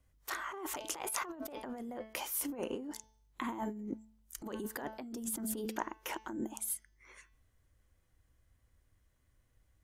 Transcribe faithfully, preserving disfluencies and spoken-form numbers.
Perfect, let's have a bit of a look through um, what you've got and do some feedback on this.